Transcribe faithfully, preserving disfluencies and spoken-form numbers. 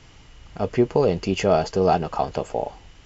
a pupil and teacher are still unaccounted for